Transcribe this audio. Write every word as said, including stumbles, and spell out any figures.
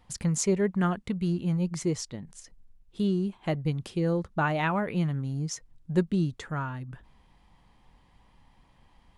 was considered not to be in existence. He had been killed by our enemies, the Bee tribe.